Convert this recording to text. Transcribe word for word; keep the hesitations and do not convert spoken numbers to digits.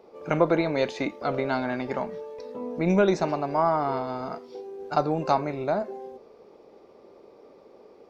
ரொம்ப பெரிய முயற்சி அப்படின்னு நாங்கள் நினைக்கிறோம். விண்வெளி சம்மந்தமாக அதுவும் தமிழில்